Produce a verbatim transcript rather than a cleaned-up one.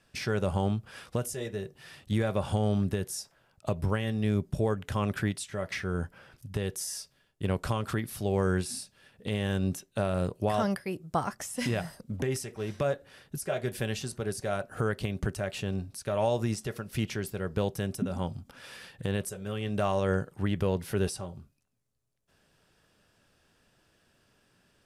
insure the home. Let's say that you have a home that's a brand new poured concrete structure that's, you know, concrete floors and uh, while concrete box. Yeah, basically, but it's got good finishes, but it's got hurricane protection. It's got all these different features that are built into the home, and it's a million dollar rebuild for this home.